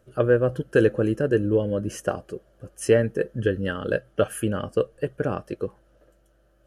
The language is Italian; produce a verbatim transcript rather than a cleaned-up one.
Aveva tutte le qualità dell'uomo di Stato: paziente, geniale, raffinato e pratico.